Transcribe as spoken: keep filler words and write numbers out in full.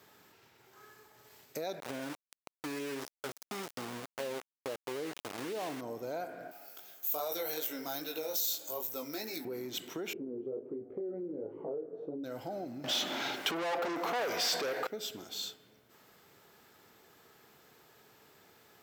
Advent is a season of preparation. We all know that. Father has reminded us of the many ways parishioners are preparing their hearts and their homes to welcome Christ at Christmas.